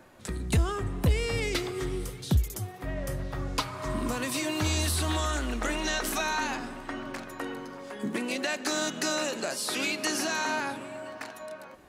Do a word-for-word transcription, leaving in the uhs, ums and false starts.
your knees. But if you need someone to bring that fire, bring it that good, good, that sweet desire.